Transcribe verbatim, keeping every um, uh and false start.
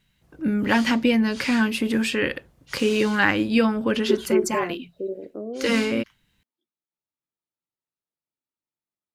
嗯，让它变得看上去就是可以用来用，或者是在家里。对。